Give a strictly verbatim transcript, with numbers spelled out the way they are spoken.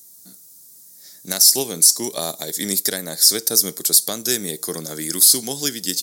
Na Slovensku a aj v iných krajinách sveta sme počas pandémie koronavírusu mohli vidieť